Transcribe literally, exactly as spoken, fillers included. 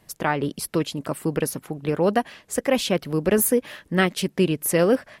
Австралии источников выбросов углерода сокращать выбросы на четыре целых